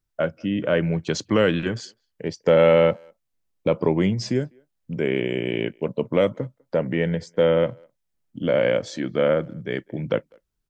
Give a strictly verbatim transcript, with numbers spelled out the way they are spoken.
Aquí hay muchas playas. Está la provincia de Puerto Plata. También está la ciudad de Punta,